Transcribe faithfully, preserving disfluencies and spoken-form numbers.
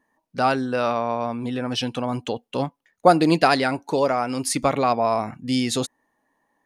dal uh, millenovecentonovantotto, quando in Italia ancora non si parlava di sostanze